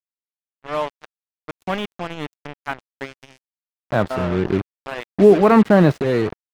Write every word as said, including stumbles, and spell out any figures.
Well, twenty twenty is kind of crazy. Absolutely. Uh, like, well, what I'm trying to say